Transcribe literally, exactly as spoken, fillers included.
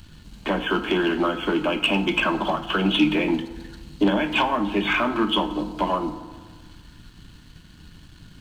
go through a period of no food, they can become quite frenzied. And, you know, at times there's hundreds of them behind